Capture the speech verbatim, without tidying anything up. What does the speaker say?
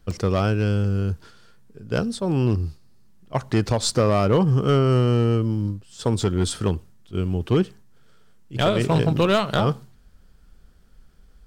Alt det der, det er en sånn artig tast det der også. Sannsynligvis frontmotor. Ikke ja, frontmotor, ja. ja. ja.